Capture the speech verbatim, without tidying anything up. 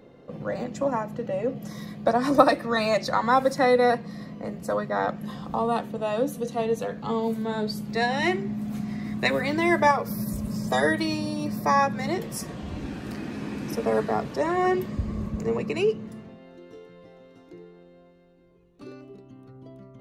ranch we'll have to do, but I like ranch on my potato, and so we got all that for those. The potatoes are almost done. They were in there about thirty-five minutes, so they're about done, and then we can eat.